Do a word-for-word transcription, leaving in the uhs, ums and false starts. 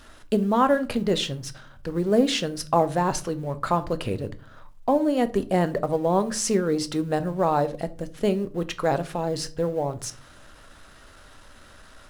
In modern conditions, the relations are vastly more complicated. Only at the end of a long series do men arrive at the thing which gratifies their wants.